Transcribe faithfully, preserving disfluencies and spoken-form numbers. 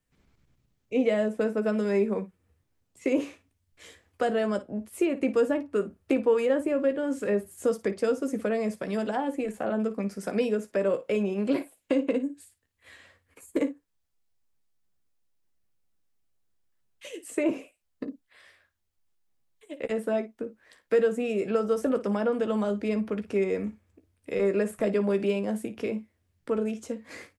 Y ya después fue cuando me dijo, sí, para rematar, sí, tipo exacto, tipo hubiera sido menos eh, sospechoso si fuera en español, ah, sí, está hablando con sus amigos, pero en inglés. Sí, exacto. Pero sí, los dos se lo tomaron de lo más bien porque eh, les cayó muy bien, así que por dicha.